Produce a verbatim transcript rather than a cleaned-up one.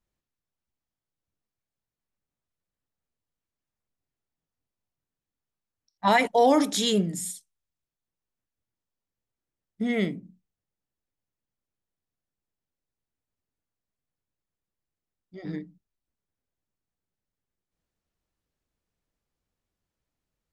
Ay, or jeans. Hmm. Hı hı.